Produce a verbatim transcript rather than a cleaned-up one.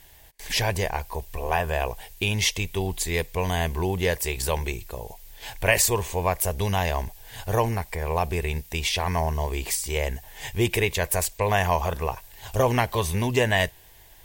Všade ako plevel, inštitúcie plné blúdiacich zombíkov. Presurfovať sa Dunajom, rovnaké labyrinty šanónových stien, vykričať sa z plného hrdla, rovnako znudené